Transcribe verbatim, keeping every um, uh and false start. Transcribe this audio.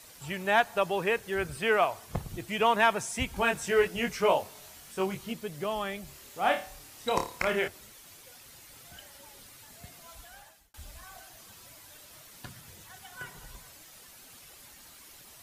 You net, double hit, you're at zero. If you don't have a sequence, you're at neutral. So we keep it going, right? Let's go, right here.